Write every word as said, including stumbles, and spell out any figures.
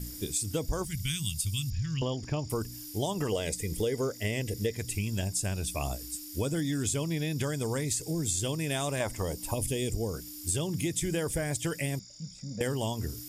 It's the perfect balance of unparalleled comfort, longer-lasting flavor, and nicotine that satisfies. Whether you're zoning in during the race or zoning out after a tough day at work, Zone gets you there faster and keeps you there longer.